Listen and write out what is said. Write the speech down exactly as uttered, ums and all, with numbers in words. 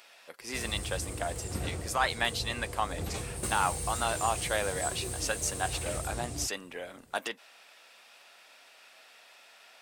because he's an interesting character to do. Because like you mentioned in the comics, now on the, our trailer reaction, I said Sinestro, I meant Syndrome. I did